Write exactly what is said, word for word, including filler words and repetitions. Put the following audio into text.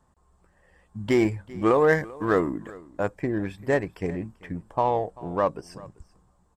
De Glory Road appears dedicated to Paul Robeson.